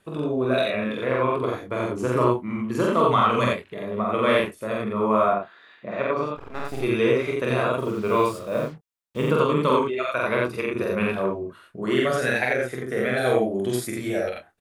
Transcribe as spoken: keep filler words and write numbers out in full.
برضه لأ، يعني القراية برضه باحبها بالذات لو بالذات لو معلومات، يعني معلومات فاهم، اللي هو يعني أحب أثقّف نفسي في اللي هي حتّة ليها علاقة بالدراسة فاهم، أنت طَب أنت قُل لي إيه أكتر حاجات بتحب تعملها و وإيه مثلًا الحاجة اللي بتحب تعملها ودوست فيها بقى؟